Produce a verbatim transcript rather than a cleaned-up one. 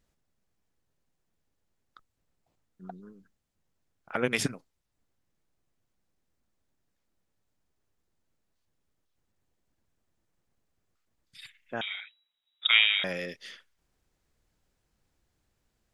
อืมอ่าเรื่องนี้สนุกใช่